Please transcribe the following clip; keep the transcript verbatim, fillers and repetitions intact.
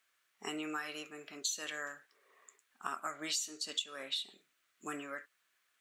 And you might even consider uh, a recent situation when you were